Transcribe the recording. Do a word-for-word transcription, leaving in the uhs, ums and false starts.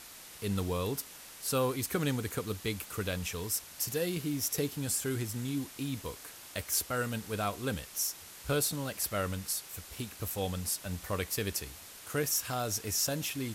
in the world. So he's coming in with a couple of big credentials. Today he's taking us through his new ebook, Experiment Without Limits, Personal Experiments for Peak Performance and Productivity. Chris has essentially